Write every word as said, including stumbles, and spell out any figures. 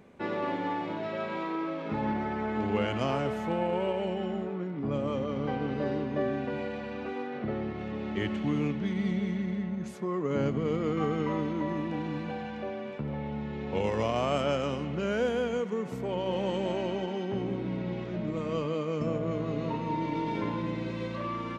When I fall in love, it will be forever, or I'll never fall